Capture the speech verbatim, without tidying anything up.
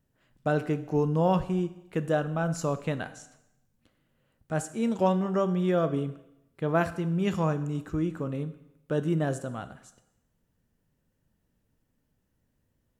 بلکه گناهی که در من ساکن است. پس این قانون را می‌یابیم که وقتی می‌خواهیم نیکویی کنیم بدی نزد من است.